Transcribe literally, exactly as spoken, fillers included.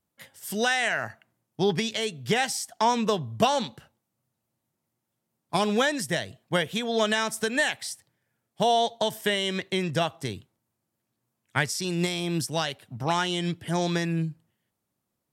Flair will be a guest on the bump on Wednesday, where he will announce the next Hall of Fame inductee. I've seen names like Brian Pillman,